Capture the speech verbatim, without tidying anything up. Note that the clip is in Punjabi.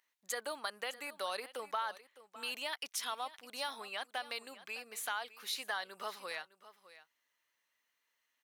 ਜਦੋਂ ਮੰਦਰ ਦੇ ਦੌਰੇ ਤੋਂ ਬਾਅਦ ਮੇਰੀਆਂ ਇੱਛਾਵਾਂ ਪੂਰੀਆਂ ਹੋਈਆਂ ਤਾਂ ਮੈਨੂੰ ਬੇਮਿਸਾਲ ਖੁਸ਼ੀ ਦਾ ਅਨੁਭਵ ਹੋਇਆ।